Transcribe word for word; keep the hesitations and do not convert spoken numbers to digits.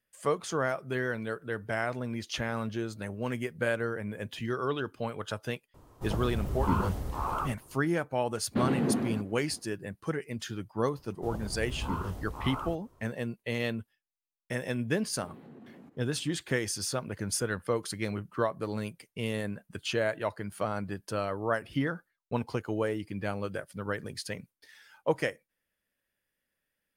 folks are out there and they're they're battling these challenges and they want to get better. And, and to your earlier point, which I think is really an important one, and free up all this money that's being wasted and put it into the growth of the organization, your people, and and and and, and then some. You know, this use case is something to consider, folks. Again, we've dropped the link in the chat. Y'all can find it uh, right here. One click away, you can download that from the RateLinks team. Okay.